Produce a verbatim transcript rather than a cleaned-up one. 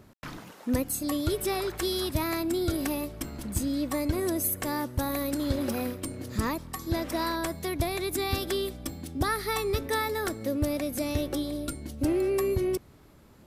मछली जल की रानी है, जीवन उसका पानी है। हाथ लगाओ तो डर जाएगी, बाहर निकालो तो मर जाएगी।